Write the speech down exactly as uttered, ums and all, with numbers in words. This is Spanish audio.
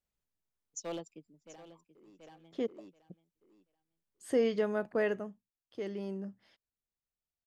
solas que sinceramente, sinceramente, Qué- sinceramente. Sí, yo me acuerdo. Qué lindo.